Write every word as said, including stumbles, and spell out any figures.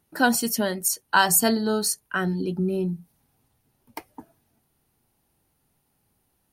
constituents are cellulose and lignin.